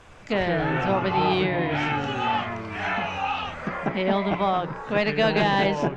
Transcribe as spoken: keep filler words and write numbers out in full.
over the years. Hail the Vogue. Way to go, guys.